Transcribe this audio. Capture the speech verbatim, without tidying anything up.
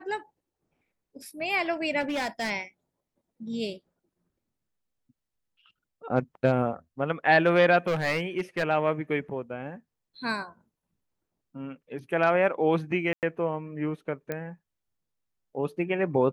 मतलब उसमें एलोवेरा भी आता है ये। अच्छा, मतलब एलोवेरा तो है ही, इसके अलावा भी कोई पौधा है? हाँ। हम्म इसके अलावा यार औषधि के लिए तो हम यूज करते हैं, औषधि के लिए बहुत